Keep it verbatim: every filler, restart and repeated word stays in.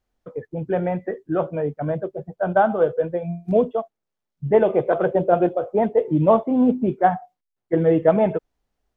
porque simplemente los medicamentos que se están dando dependen mucho de lo que está presentando el paciente y no significa que el medicamento